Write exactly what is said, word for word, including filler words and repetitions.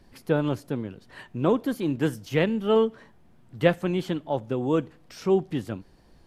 external stimulus. Notice in this general definition of the word tropism,